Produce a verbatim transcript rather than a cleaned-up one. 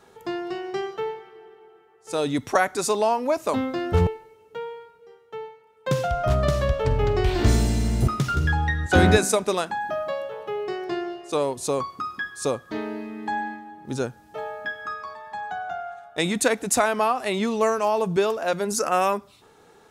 So you practice along with them. So he did something like, so, so, so, and you take the time out and you learn all of Bill Evans' uh,